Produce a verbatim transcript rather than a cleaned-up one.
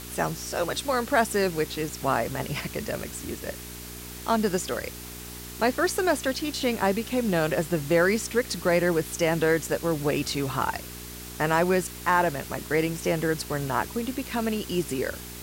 sounds so much more impressive, which is why many academics use it. On to the story. My first semester teaching, I became known as the very strict grader with standards that were way too high. And I was adamant my grading standards were not going to become any easier.